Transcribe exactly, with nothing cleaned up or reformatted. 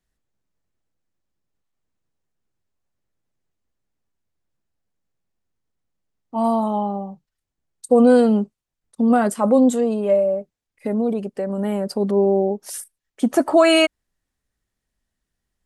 아, 저는 정말 자본주의의 괴물이기 때문에 저도 비트코인을